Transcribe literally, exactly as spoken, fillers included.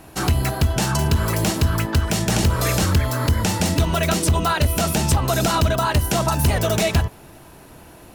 눈물에 감추고 말했어. 스천 번의 마음으로 말했어. 밤새도록 애가